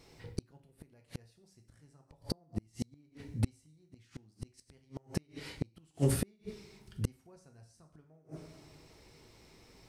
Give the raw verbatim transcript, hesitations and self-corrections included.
Et quand on fait de la création, c'est très important d'essayer, d'essayer des choses, d'expérimenter. Et tout ce qu'on fait, des fois, ça n'a simplement